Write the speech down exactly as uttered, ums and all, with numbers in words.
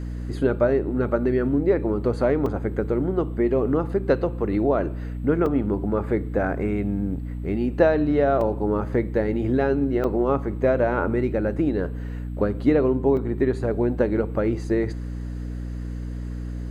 Es una, una pandemia mundial, como todos sabemos, afecta a todo el mundo, pero no afecta a todos por igual. No es lo mismo como afecta en, en Italia, o como afecta en Islandia, o como va a afectar a América Latina. Cualquiera con un poco de criterio se da cuenta que los países